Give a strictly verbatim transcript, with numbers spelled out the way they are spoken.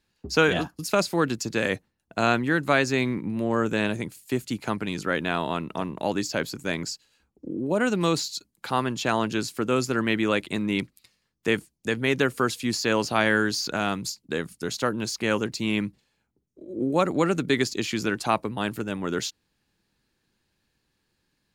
So yeah. let's fast forward to today. Um, you're advising more than, I think, fifty companies right now on on all these types of things. What are the most common challenges for those that are maybe like in the, they've they've made their first few sales hires, um, they've they're starting to scale their team. What what are the biggest issues that are top of mind for them where they're